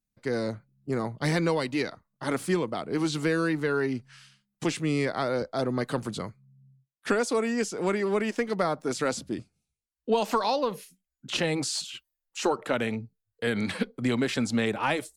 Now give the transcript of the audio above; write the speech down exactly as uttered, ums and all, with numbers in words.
uh, you know, I had no idea how to feel about it. It was very, very pushed me out, out of my comfort zone. Chris, what do you what do you what do you think about this recipe? Well, for all of Chang's shortcutting and the omissions made, I